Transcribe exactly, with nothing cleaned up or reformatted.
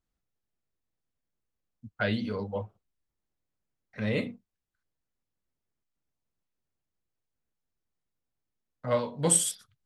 حقيقي والله. احنا ايه؟ اه بص،